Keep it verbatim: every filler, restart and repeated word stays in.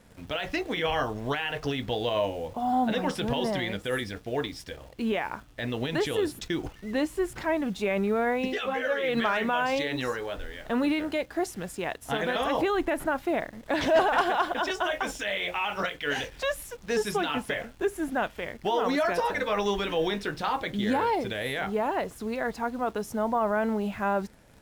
But I think we are radically below. Oh I think we're supposed goodness. to be in the thirties or forties still. Yeah. And the wind this chill is, is two. This is kind of January yeah, weather very, in very my much mind. January weather, yeah. And we didn't sure. get Christmas yet, so I, that's, I feel like that's not fair. I'd just like to say on record, just, this just is like not fair. Say, this is not fair. Come well, on, we are talking say. about a little bit of a winter topic here yes, today, yeah. Yes, we are talking about the Snowball Run. We have